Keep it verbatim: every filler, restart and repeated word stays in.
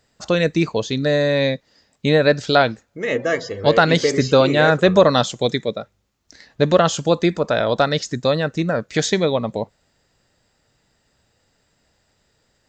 Αυτό είναι τείχος, είναι, είναι red flag. Ναι, εντάξει. Όταν έχεις την τόνια εύκολα. Δεν μπορώ να σου πω τίποτα. Δεν μπορώ να σου πω τίποτα. Όταν έχεις την τόνια, τι να, ποιος είμαι εγώ να πω.